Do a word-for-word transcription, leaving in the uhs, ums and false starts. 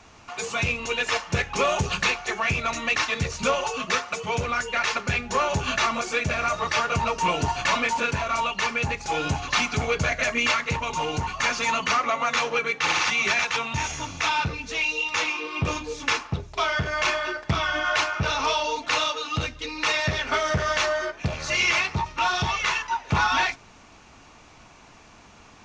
The same when it's up that glow. Make it rain, I'm making it snow. With the pole, I got the bang bro. I'ma say that I prefer them no clothes. I'm into that, I love women exposed. She threw it back at me, I gave her more. Cash ain't a problem, I know where it goes. She had them apple bottom jean boots with the fur, fur. The whole club was looking at her. She hit the floor.